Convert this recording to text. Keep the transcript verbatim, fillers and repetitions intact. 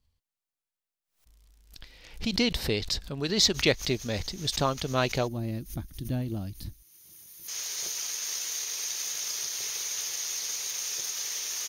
He did fit, and with this objective met, it was time to make our way out back to daylight.